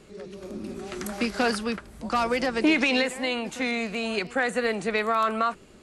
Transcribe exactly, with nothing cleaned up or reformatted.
Because we got rid of it. You've been listening to the president of Iran,